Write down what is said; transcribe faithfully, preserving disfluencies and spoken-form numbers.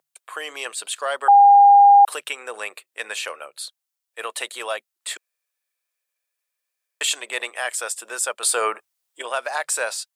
premium subscriber, clicking the link in the show notes. It'll take you like two. In addition to getting access to this episode, you'll have access